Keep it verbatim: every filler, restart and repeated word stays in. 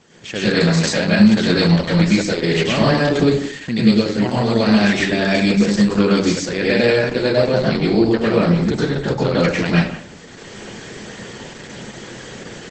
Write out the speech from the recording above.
És ezért aztán bennünk, ezért mondtam, hogy visszatérés van, mert hogy mindig azt mondom, hogy normális így beszélünk róla visszaér, de legalább az nem jó, hogyha valami működött, akkor tartsuk meg.